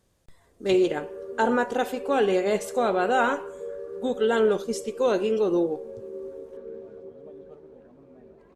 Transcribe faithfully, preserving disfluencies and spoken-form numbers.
Begira, arma trafikoa legezkoa bada, guk lan logistikoa egingo dugu.